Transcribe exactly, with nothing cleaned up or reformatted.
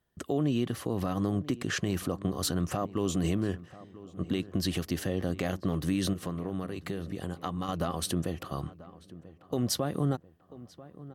ohne jede Vorwarnung dicke Schneeflocken aus einem farblosen Himmel und legten sich auf die Felder, Gärten und Wiesen von Romerike wie eine Armada aus dem Weltraum. Um zwei Uhr